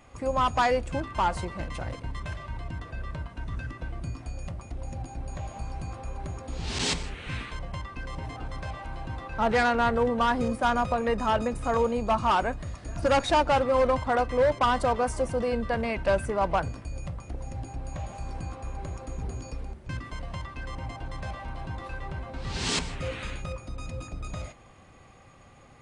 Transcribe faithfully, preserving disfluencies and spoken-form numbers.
क्यों वहां पायरी छूट पासिव है चाहिए। हरियाणाના નૂહમાં હિંસાના પગલે ધાર્મિક સ્થળોની બહાર સુરક્ષા કર્મીઓનો ખડકલો, પાંચ ઓગસ્ટ સુધી ઇન્ટરનેટ સેવા બંધ।